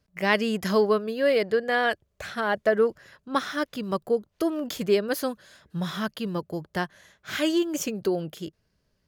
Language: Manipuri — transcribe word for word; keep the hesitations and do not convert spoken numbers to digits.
ꯒꯥꯔꯤ ꯊꯧꯕ ꯃꯤꯑꯣꯏ ꯑꯗꯨꯅ ꯊꯥ ꯇꯔꯨꯛ ꯃꯍꯥꯛꯀꯤ ꯃꯀꯣꯛ ꯇꯨꯝꯈꯤꯗꯦ ꯑꯃꯁꯨꯡ ꯃꯍꯥꯛꯀꯤ ꯃꯀꯣꯛꯇ ꯍꯌꯤꯡꯁꯤꯡ ꯇꯣꯡꯈꯤ꯫